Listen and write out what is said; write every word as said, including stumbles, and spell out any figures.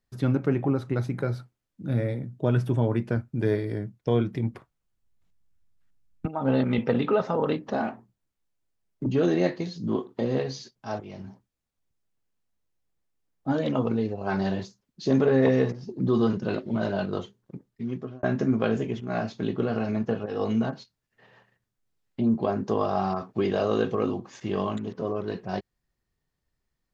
cuestión de películas clásicas, eh, ¿cuál es tu favorita de todo el tiempo? A ver, mi película favorita, yo diría que es, Du- es Alien. Alien o Blade Runner. es- Siempre es- dudo entre una de las dos. A mí personalmente me parece que es una de las películas realmente redondas en cuanto a cuidado de producción, de todos los detalles.